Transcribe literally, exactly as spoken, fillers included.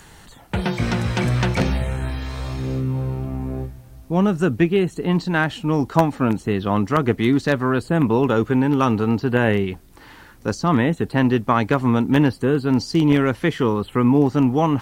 One of the biggest international conferences on drug abuse ever assembled opened in London today. The summit, attended by government ministers and senior officials from more than one